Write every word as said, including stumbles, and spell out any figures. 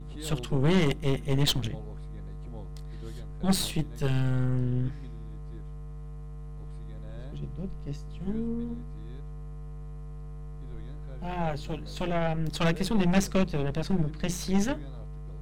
se retrouver et, et, et d'échanger. Ensuite, euh, j'ai d'autres questions. Ah, sur, sur, la, sur la question des mascottes, la personne me précise